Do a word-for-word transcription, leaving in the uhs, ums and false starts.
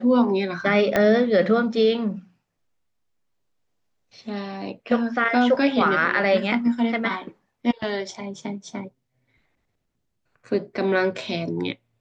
ท่วมงี้เหรอใจคะเออเหลือท่วมจริงใช่ก็โชคซ้ายก็โชคก็เห็นขวาอยู่แต่อะไรเงี้ยไม่ค่อยไม่ค่อยได้ใช่ไหมไปเออใช่ใช่ใช่ฝึกกำลังแขนเนี่ย